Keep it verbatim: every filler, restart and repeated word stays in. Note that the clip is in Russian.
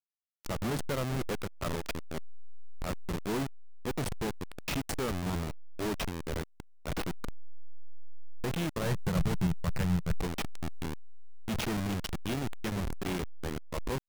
С одной стороны, это хороший опыт, а с другой, это способ учиться, но очень дорогие ошибки. Такие проекты работают, пока не закончатся идеи, и чем меньше денег, тем быстрее встает вопрос